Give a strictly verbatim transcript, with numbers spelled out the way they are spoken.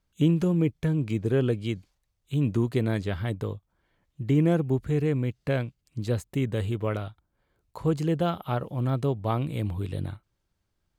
ᱤᱧ ᱫᱚ ᱢᱤᱫᱴᱟᱝ ᱜᱤᱫᱽᱨᱟᱹ ᱞᱟᱹᱜᱤᱫ ᱤᱧ ᱫᱩᱠ ᱮᱱᱟ ᱡᱟᱦᱟᱸᱭ ᱫᱚ ᱰᱤᱱᱟᱨ ᱵᱩᱯᱷᱮ ᱨᱮ ᱢᱤᱫᱴᱟᱝ ᱡᱟᱹᱥᱛᱤ ᱫᱟᱦᱤ ᱵᱷᱟᱲᱟ ᱠᱷᱚᱡ ᱞᱮᱫᱟ ᱟᱨ ᱚᱱᱟ ᱫᱚ ᱵᱟᱝ ᱮᱢ ᱦᱩᱭ ᱞᱮᱱᱟ ᱾